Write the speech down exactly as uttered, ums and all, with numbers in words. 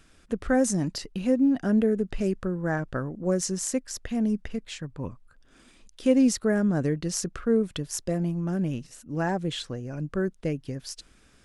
The present, hidden under the paper wrapper, was a sixpenny picture book. Kitty's grandmother disapproved of spending money lavishly on birthday gifts.